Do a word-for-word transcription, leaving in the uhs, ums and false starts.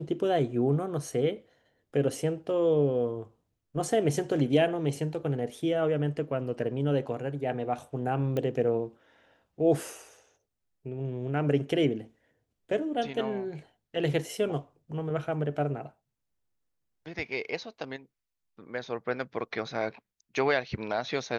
un tipo de ayuno, no sé, pero siento, no sé, me siento liviano, me siento con energía. Obviamente cuando termino de correr ya me bajo un hambre, pero uff, un, un hambre increíble. Pero Sí, durante no. el, el ejercicio no, no me baja hambre para nada. Fíjate que eso también me sorprende porque, o sea, yo voy al gimnasio, o sea,